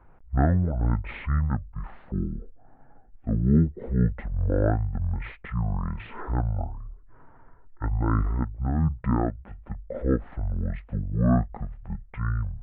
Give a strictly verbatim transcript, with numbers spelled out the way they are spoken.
No one had seen it before. The wolf called to mind the mysterious hammering, and they had no doubt that the coffin was the work of the demon.